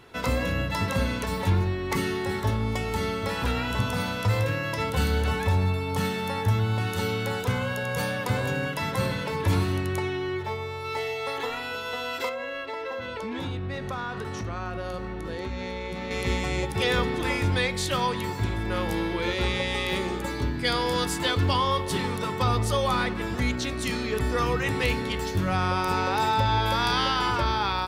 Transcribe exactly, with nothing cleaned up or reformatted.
Make sure you leave no way. Come on, step onto the boat so I can reach into your throat and make you dry.